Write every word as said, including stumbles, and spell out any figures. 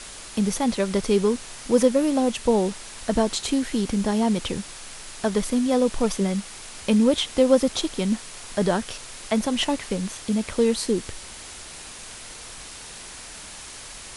In the center of the table was a very large bowl, about two feet in diameter, of the same yellow porcelain, in which there was a chicken, a duck, and some shark fins in a clear soup.